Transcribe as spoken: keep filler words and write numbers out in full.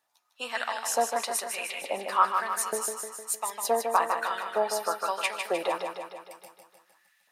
He had also participated in conferences sponsored by the Congress for Cultural Freedom.